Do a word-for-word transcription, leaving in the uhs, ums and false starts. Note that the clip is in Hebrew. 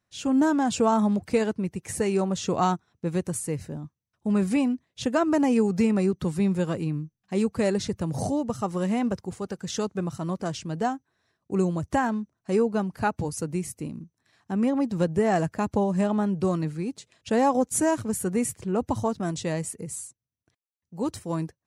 שונה מהשואה המוכרת מטקסי יום השואה בבית הספר. הוא מבין שגם בין היהודים היו טובים ורעים. היו כאלה שתמכו בחבריהם בתקופות הקשות במחנות ההשמדה, ולעומתם היו גם קאפו סדיסטים. אמיר מתוודע על הקאפו הרמן דונביץ' שהיה רוצח וסדיסט לא פחות מאנשי האס אס. גוטפרוינד